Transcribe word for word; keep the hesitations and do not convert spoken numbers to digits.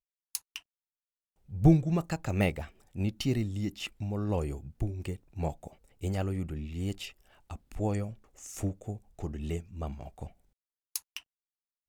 Bungu ma Kakamega nitiere liech moloyo bunge moko. Inyalo yudo liech, apuoyo, fuko kod lee mamoko.